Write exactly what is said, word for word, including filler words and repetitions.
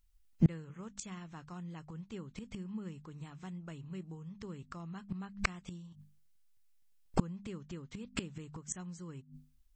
The Rothschild và con là cuốn tiểu thuyết thứ mười của nhà văn bảy mươi bốn tuổi Cormac McCarthy. Cuốn tiểu tiểu thuyết kể về cuộc rong ruổi